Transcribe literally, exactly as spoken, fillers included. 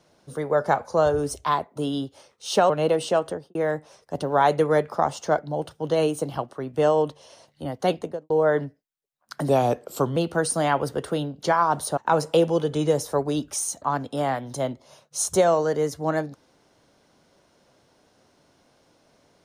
free workout clothes at the shelter, tornado shelter here. Got to ride the Red Cross truck multiple days and help rebuild. You know, thank the good Lord that for me personally, I was between jobs, so I was able to do this for weeks on end. And still, it is one of